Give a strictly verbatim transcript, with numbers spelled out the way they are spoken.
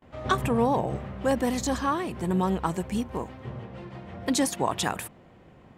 After all, we're better to hide than among other people. And just watch out for